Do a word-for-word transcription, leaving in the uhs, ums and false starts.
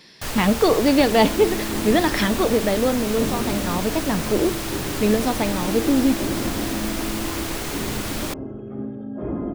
kháng cự cái việc đấy. Mình rất là kháng cự việc đấy luôn. Mình luôn so sánh nó với cách làm cũ, mình luôn so sánh nó với tư duy.